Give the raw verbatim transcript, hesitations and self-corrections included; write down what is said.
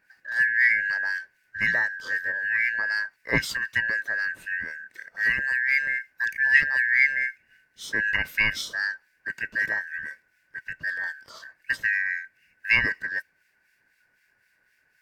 Sempre fissa e ti pagabile, e ti pagabile.